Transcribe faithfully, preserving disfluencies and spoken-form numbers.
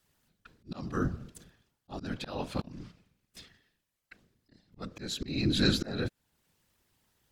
number on their telephone. What this means is that if